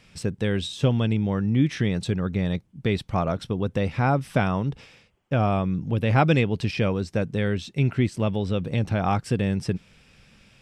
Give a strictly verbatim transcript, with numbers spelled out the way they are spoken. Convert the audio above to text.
is that there's so many more nutrients in organic-based products, but what they have found, um, what they have been able to show is that there's increased levels of antioxidants and